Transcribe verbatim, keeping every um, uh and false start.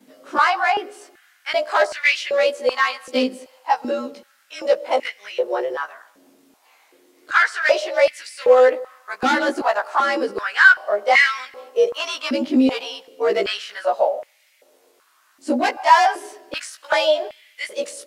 Crime rates and incarceration rates in the United States have moved independently of one another. Incarceration rates have soared regardless of whether crime is going up or down in any given community or the nation as a whole. So what does explain this